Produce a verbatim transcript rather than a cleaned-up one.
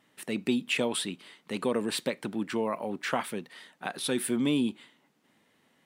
If they beat Chelsea, they got a respectable draw at Old Trafford. Uh, so for me,